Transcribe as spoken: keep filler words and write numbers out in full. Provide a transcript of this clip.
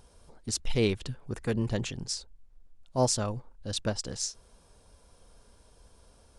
is paved with good intentions. Also, asbestos.